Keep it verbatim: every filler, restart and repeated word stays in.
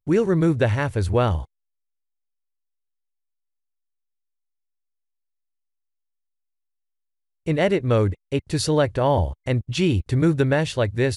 We'll remove the half as well. In edit mode, A to select all, and G to move the mesh like this,